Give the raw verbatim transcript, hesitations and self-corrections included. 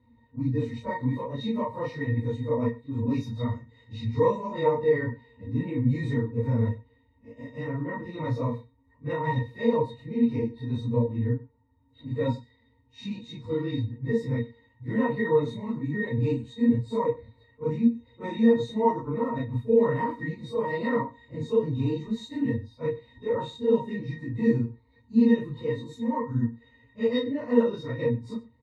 we disrespected. We felt like she felt frustrated because she felt like it was a waste of time. And she drove all the way out there and didn't even use her defendant. And, and I remember thinking to myself, man, I had failed to communicate to this adult leader because she she clearly is missing. Like, you're not here to run a small group, you're here to engage with students. So like, whether you whether you have a small group or not, like before and after, you can still hang out and still engage with students. Like, there are still things you could do, even if we cancel a small group. And, and I know, listen, again, some,